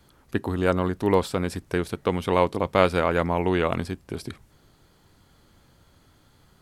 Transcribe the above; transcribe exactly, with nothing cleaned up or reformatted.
pikkuhiljaa ne oli tulossa, niin sitten just, että tuommoisella autolla pääsee ajamaan lujaa, niin sitten tietysti